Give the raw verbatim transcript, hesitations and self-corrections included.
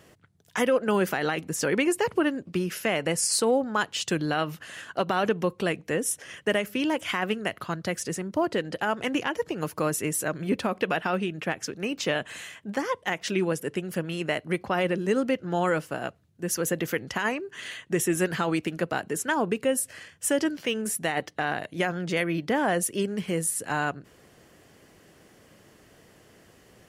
I don't know if I like the story, because that wouldn't be fair. There's so much to love about a book like this that I feel like having that context is important. Um, and the other thing, of course, is um, you talked about how he interacts with nature. That actually was the thing for me that required a little bit more of a, this was a different time. This isn't how we think about this now, because certain things that uh, young Jerry does in his... Um,